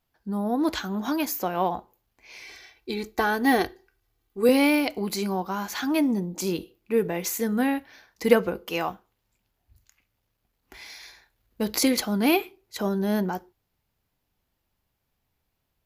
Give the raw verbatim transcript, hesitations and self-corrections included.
너무 당황했어요. 일단은 왜 오징어가 상했는지를 말씀을 드려볼게요. 며칠 전에 저는 마...